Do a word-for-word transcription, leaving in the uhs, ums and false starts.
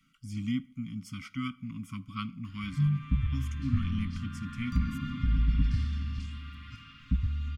Sie lebten in zerstörten und verbrannten Häusern, oft ohne Elektrizität und